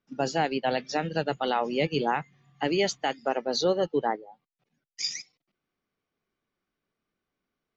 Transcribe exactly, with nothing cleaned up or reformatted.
besavi d'Alexandre de Palau i Aguilar, havia estat Barbasó de Toralla.